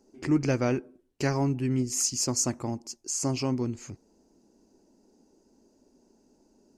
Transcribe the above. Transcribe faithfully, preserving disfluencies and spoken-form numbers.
Clos de Laval, quarante-deux mille six cent cinquante Saint-Jean-Bonnefond